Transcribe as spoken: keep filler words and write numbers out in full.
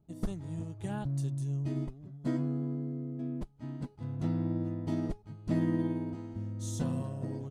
Anything you got to do. So